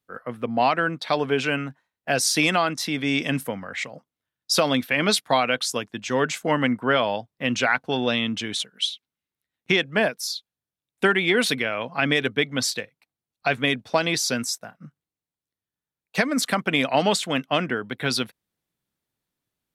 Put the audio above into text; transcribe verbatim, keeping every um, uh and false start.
of the modern television as seen on T V infomercial, selling famous products like the George Foreman grill and Jack LaLanne juicers. He admits, thirty years ago, I made a big mistake. I've made plenty since then. Kevin's company almost went under because of